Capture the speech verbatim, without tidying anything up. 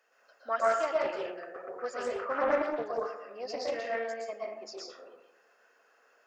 Marcia Gilbert was a prominent Polish music journalist and history.